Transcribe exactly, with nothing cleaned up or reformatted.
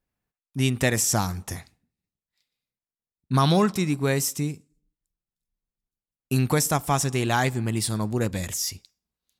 di interessante. Ma molti di questi in questa fase dei live me li sono pure persi.